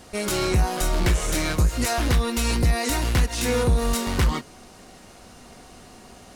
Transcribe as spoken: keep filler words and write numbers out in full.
Сегодня у меня я хочу